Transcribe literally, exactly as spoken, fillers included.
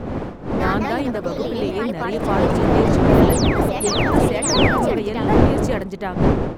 நான் தான் இந்த வகுப்பிலேயே நிறைய பாடத்துல தேர்ச்சி பெறல. எல்லாரும் சேட்டை பண்ண எல்லாம் தேர்ச்சி அடைஞ்சிட்டாங்க.